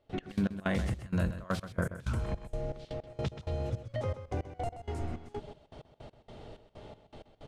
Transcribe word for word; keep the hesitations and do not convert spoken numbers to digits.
between the light and the dark area.